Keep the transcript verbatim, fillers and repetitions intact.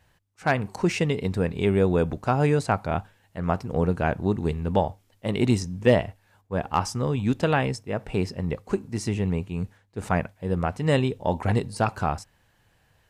try and cushion it into an area where Bukayo Saka and Martin Odegaard would win the ball. And it is there where Arsenal utilised their pace and their quick decision-making to find either Martinelli or Granit Xhaka.